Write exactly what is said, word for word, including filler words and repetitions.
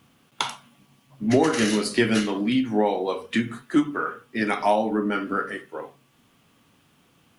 Morgan was given the lead role of Duke Cooper in I'll Remember April.